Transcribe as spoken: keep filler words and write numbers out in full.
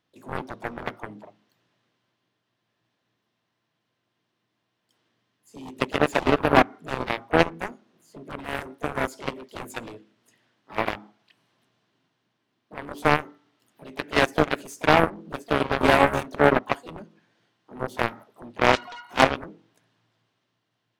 y cuánto toma la compra. Si te quieres salir de la, de la cuenta, simplemente das clic aquí en salir. Ahora, vamos a, ahorita que ya estoy registrado, ya estoy logueado dentro de la página, vamos a comprar algo.